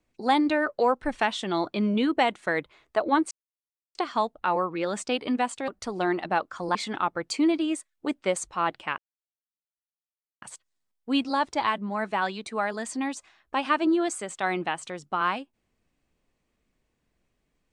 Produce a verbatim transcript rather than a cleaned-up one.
lender, or professional in New Bedford that wants to help our real estate investor to learn about collection opportunities with this podcast. We'd love to add more value to our listeners by having you assist our investors by